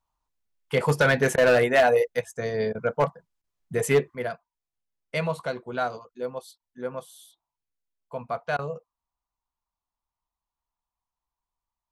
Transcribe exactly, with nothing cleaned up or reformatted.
Que justamente esa era la idea de este reporte. Decir, mira, hemos calculado, lo hemos, lo hemos compactado